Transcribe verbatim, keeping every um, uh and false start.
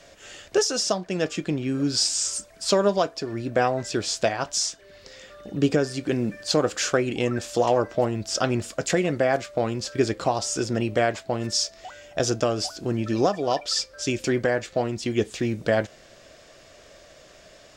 This is something that you can use sort of like to rebalance your stats, because you can sort of trade in flower points, I mean trade in badge points, because it costs as many badge points as it does when you do level ups. See, three badge points, you get three badge